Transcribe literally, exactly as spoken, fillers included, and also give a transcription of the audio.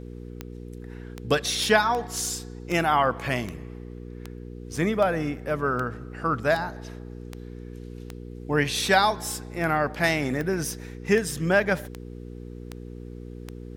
but shouts in our pain. Has anybody ever heard that? Where he shouts in our pain. It is his megaphone